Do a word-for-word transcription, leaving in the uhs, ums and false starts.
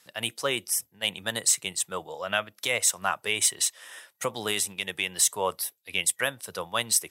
and he played ninety minutes against Millwall, and I would guess on that basis probably isn't going to be in the squad against Brentford on Wednesday.